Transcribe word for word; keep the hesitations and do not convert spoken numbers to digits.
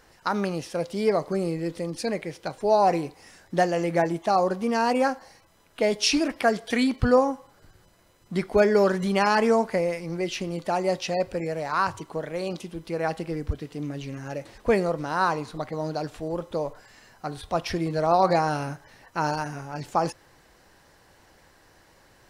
amministrativa, quindi di detenzione che sta fuori dalla legalità ordinaria, che è circa il triplo di quello ordinario che invece in Italia c'è per i reati correnti, tutti i reati che vi potete immaginare, quelli normali, insomma, che vanno dal furto allo spaccio di droga a, al falso.